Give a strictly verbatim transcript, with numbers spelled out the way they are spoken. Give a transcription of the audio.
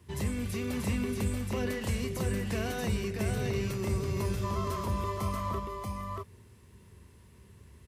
झिम झिम झिम झिम परली झुरकाई गायो